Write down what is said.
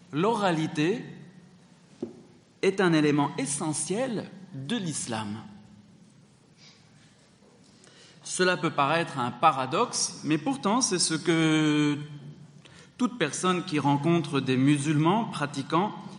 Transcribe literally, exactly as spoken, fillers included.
L'oralité est un élément essentiel de l'islam. Cela peut paraître un paradoxe, mais pourtant c'est ce que toute personne qui rencontre des musulmans pratiquants